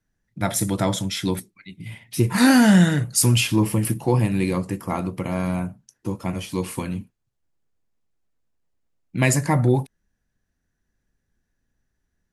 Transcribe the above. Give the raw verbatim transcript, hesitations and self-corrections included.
Dá pra você botar o som de xilofone. Você... Ah! Som de xilofone, fui correndo ligar o teclado pra tocar no xilofone. Mas acabou